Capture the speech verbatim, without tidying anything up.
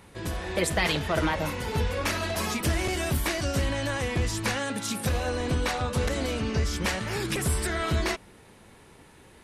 Estar informado.